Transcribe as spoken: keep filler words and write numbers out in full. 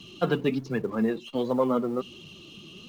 bayağıdır da gitmedim. Hani son zamanlarda